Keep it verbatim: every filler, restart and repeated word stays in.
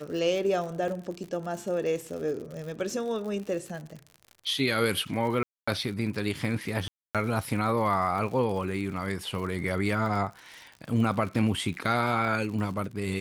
leer y ahondar un poquito más sobre eso. Me, me pareció muy, muy interesante. Sí, a ver, supongo que las siete inteligencias está relacionado a algo, leí una vez sobre que había una parte musical, una parte